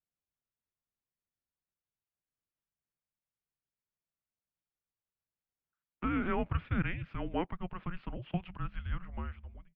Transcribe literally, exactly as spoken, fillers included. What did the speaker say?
É, é uma preferência, é um mapa que é uma preferência não só dos brasileiros, mas do mundo inteiro.